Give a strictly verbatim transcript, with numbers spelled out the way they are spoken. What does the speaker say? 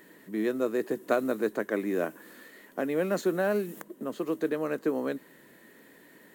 viviendas de este estándar, de esta calidad. A nivel nacional, nosotros tenemos en este momento